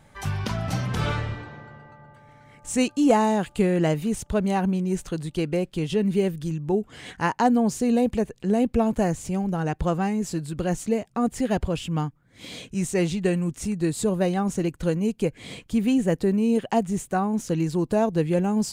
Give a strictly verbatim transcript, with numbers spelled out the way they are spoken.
C'est hier que la vice-première ministre du Québec, Geneviève Guilbeault, a annoncé l'implantation dans la province du bracelet anti-rapprochement. Il s'agit d'un outil de surveillance électronique qui vise à tenir à distance les auteurs de violences